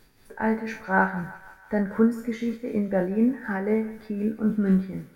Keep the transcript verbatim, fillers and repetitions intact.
Alte Sprachen, dann Kunstgeschichte in Berlin, Halle, Kiel und München.